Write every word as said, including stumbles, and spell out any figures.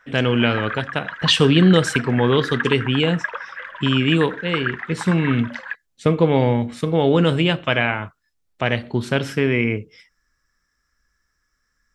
Está nublado, acá está, está lloviendo hace como dos o tres días y digo, hey, es un, son como, son como buenos días para, para excusarse de,